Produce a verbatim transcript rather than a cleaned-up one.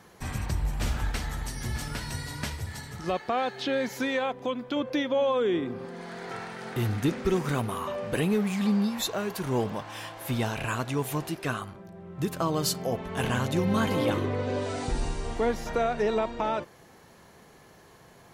La pace sia con tutti voi. In dit programma brengen we jullie nieuws uit Rome via Radio Vaticaan. Dit alles op Radio Maria. Questa è la pace.